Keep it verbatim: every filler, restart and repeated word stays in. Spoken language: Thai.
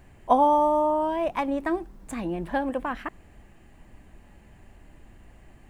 โอ้ยอันนี้ต้องจ่ายเงินเพิ่มหรือเปล่าคะ